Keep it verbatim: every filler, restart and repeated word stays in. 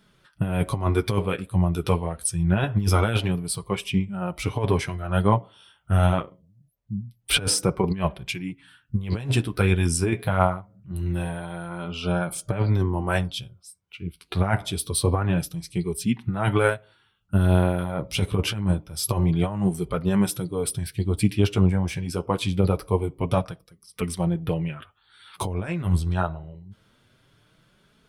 komandytowe i komandytowo-akcyjne, niezależnie od wysokości przychodu osiąganego przez te podmioty. Czyli nie będzie tutaj ryzyka, że w pewnym momencie, czyli w trakcie stosowania estońskiego C I T, nagle przekroczymy te sto milionów, wypadniemy z tego estońskiego C I T, jeszcze będziemy musieli zapłacić dodatkowy podatek, tak, tak zwany domiar. Kolejną zmianą